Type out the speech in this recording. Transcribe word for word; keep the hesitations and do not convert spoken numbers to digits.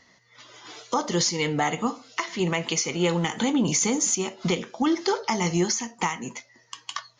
Otros, sin embargo, afirman que sería una reminiscencia del culto a la diosa Tanit.